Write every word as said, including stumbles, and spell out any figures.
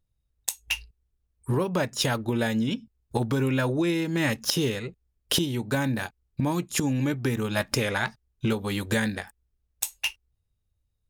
Robert Kyagulanyi obedo lawer me acel ki Uganda ma ocung me bedo latela lobo Uganda.